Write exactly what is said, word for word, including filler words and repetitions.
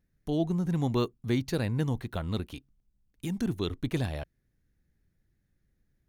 പോകുന്നതിന് മുമ്പ് വെയിറ്റർ എന്നെ നോക്കി കണ്ണിറുക്കി. എന്തൊരു വെറുപ്പിക്കലാ അയാൾ.